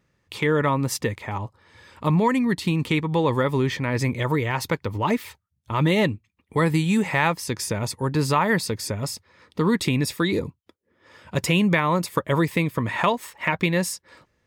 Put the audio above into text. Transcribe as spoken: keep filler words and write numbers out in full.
Carrot on the stick, Hal. A morning routine capable of revolutionizing every aspect of life? I'm in. Whether you have success or desire success, the routine is for you. Attain balance for everything from health, happiness,